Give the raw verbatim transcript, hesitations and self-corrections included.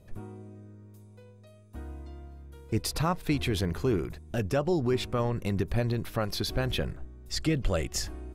Its top features include a double wishbone independent front suspension, skid plates,